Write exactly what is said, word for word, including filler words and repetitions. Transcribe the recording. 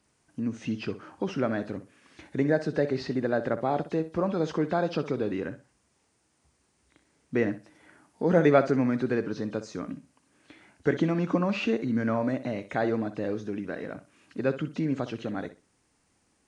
in ufficio o sulla metro. Ringrazio te che sei lì dall'altra parte, pronto ad ascoltare ciò che ho da dire. Bene, ora è arrivato il momento delle presentazioni. Per chi non mi conosce, il mio nome è Caio Mateus de Oliveira e da tutti mi faccio chiamare